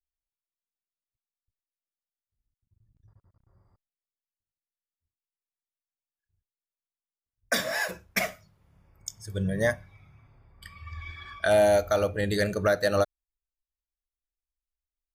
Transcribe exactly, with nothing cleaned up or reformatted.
Sebenarnya eh, kalau pendidikan kepelatihan olahraga